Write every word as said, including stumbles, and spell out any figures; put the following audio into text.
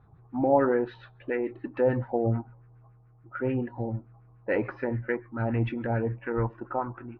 Morris played Denholm Reynholm, the eccentric managing director of the company.